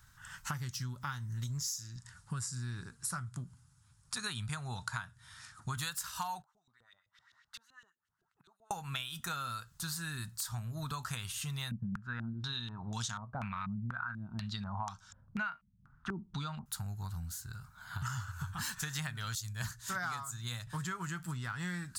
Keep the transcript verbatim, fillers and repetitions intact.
他可以去按零食或是散步。这个影片我有看，我觉得超酷的，就是如果每一个就是宠物都可以训练成这样，就是我想要干嘛就按按键的话，那就不用宠物沟通师了。最近很流行的一个职业、啊、我觉得我觉得不一样，因为